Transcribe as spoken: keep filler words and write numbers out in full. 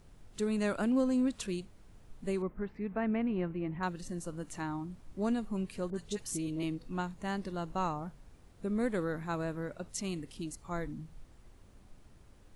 During their unwilling retreat, they were pursued by many of the inhabitants of the town, one of whom killed a gypsy named Martin de la Barre. The murderer, however, obtained the king's pardon.